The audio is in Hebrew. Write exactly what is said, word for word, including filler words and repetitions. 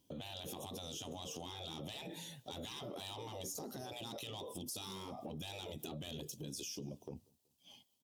לפחות איזה שבוע, שבועיים להבין. אגב, היום המשחק היה נראה כאילו הקבוצה עודנה מתאבלת באיזשהו מקום.